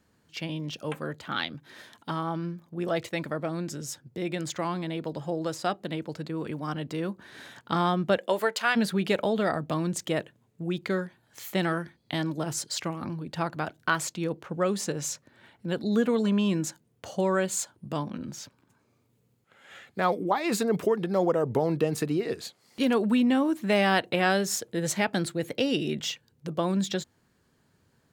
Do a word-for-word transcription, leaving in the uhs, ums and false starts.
change over time. Um, we like to think of our bones as big and strong and able to hold us up and able to do what we want to do. Um, but over time, as we get older, our bones get weaker, thinner, and less strong. We talk about osteoporosis, and it literally means porous bones. Now, why is it important to know what our bone density is? You know, we know that as this happens with age, the bones just